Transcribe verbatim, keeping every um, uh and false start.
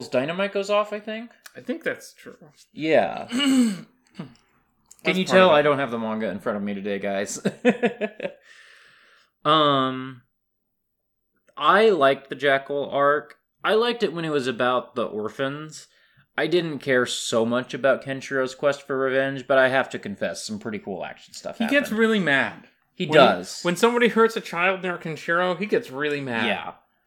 dynamite goes off, I think. I think that's true. Yeah. Can you tell I don't have the manga in front of me today, guys? um, I liked the Jackal arc. I liked it when it was about the orphans. I didn't care so much about Kenshiro's quest for revenge, but I have to confess, some pretty cool action stuff happened. He gets really mad. He when, does. When somebody hurts a child near Kenshiro, he gets really mad. Yeah.